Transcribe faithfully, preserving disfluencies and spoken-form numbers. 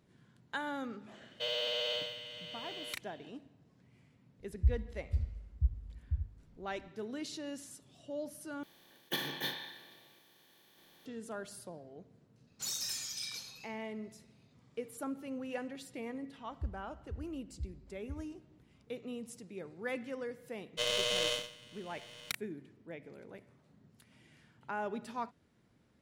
Um, Bible study is a good thing. Like delicious, wholesome, is our soul. And it's something we understand and talk about that we need to do daily. It needs to be a regular thing because we like food regularly. Uh, we talk